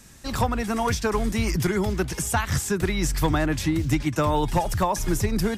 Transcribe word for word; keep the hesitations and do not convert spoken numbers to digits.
Willkommen in der neuesten Runde dreihundertsechsunddreißig vom Energy Digital Podcast. Wir sind heute